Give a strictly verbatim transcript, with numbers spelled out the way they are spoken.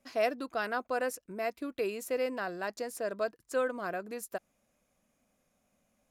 हेर दुकानां परस मॅथ्यू टेइसेरे नाल्लाचें सरबत चड म्हारग दिसता